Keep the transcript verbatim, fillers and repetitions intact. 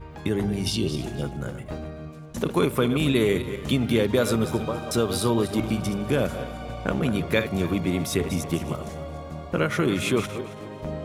иронизирует над нами. С такой фамилией кинги обязаны купаться в золоте и деньгах, а мы никак не выберемся из дерьма. Хорошо еще, что